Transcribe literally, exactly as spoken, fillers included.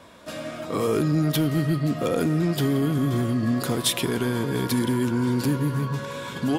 Öldüm, öldüm, kaç kere dirildim. Bu